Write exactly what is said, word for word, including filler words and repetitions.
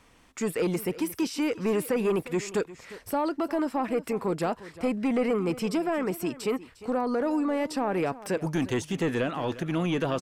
üç yüz elli sekiz kişi virüse yenik düştü. Sağlık Bakanı Fahrettin Koca, tedbirlerin netice vermesi için kurallara uymaya çağrı yaptı. Bugün tespit edilen altı bin on yedi